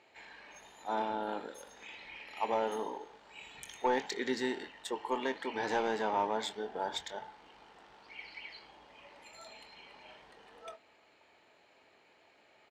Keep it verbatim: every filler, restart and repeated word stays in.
আর আবার wait ADJ চোখ করলে একটু ভেজা ভেজা ভাব আসবে ব্রাশটা।